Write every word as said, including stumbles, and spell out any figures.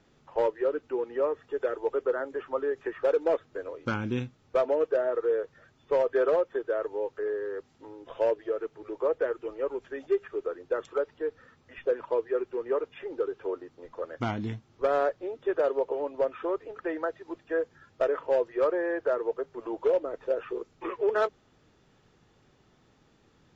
خاویار دنیاست که در واقع برندش مال کشور ماست به نوعی. بله. و ما در صادرات در واقع خاویار بلوگات در دنیا رتبه یک رو داریم، در صورتی که بیشترین خاویار دنیا رو چین داره تولید میکنه. بله. و این که در واقع عنوان شد، این قیمتی بود که برای خاویار در واقع بلوگا مطرح شد. اون هم